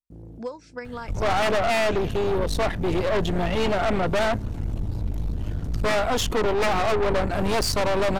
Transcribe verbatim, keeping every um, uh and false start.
وعلى آله وصحبه أجمعين، أما بعد، فأشكر الله أولا أن يسر لنا